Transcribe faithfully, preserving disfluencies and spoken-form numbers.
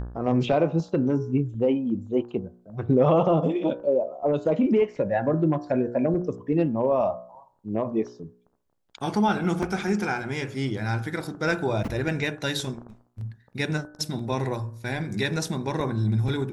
انا مش عارف لسه الناس دي ازاي ازاي كده اللي هو بس اكيد بيكسب يعني برضو ما تخلي خليهم متفقين ان هو ان هو بيكسب. اه طبعا لانه فتح حديث العالميه فيه، يعني على فكره خد بالك هو تقريبا جايب تايسون، جايب ناس من بره، فاهم، جايب ناس من بره من من هوليوود